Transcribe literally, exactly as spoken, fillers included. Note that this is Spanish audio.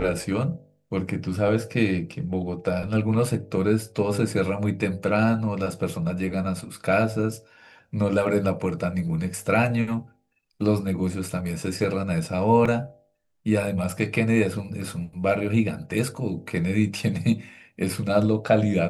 recuperación, porque tú sabes que, que en Bogotá, en algunos sectores, todo se cierra muy temprano, las personas llegan a sus casas, no le abren la puerta a ningún extraño, los negocios también se cierran a esa hora, y además que Kennedy es un, es un barrio gigantesco, Kennedy tiene, es una localidad